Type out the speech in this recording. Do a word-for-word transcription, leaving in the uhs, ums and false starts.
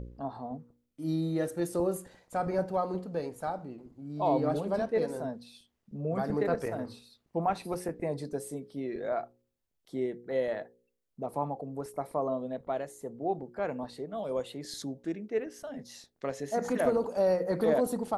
Aham. E as pessoas sabem atuar muito bem, sabe? Ó, E eu acho que muito vale a pena. interessante. Muito Vale muito a pena. interessante. Por mais que você tenha dito assim que, ah, que é, da forma como você está falando, né, parece ser bobo, cara, eu não achei não, eu achei super interessante, para ser É porque, tipo, eu sincero. não, é, é que eu não É, consigo